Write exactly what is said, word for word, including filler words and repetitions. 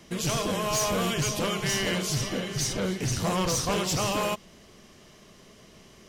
جای تو نیست کار خوشا